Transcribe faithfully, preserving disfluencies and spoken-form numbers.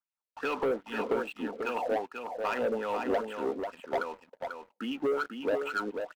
Silver, silver, silver, silver, silver, silver, silver, silver, silver, silver, silver,